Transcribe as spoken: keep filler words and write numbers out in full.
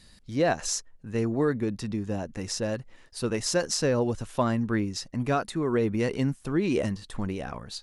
Yes, they were good to do that, they said, so they set sail with a fine breeze and got to Arabia in three and twenty hours.